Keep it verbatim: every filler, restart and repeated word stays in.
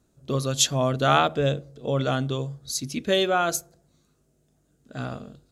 دو هزار و چهارده به اورلندو سیتی پیوست.